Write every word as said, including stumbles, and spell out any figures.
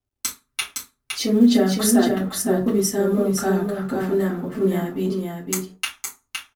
Kimu kya kusatu okubisa mu mukaaga kafuna amakumi abiri abiri.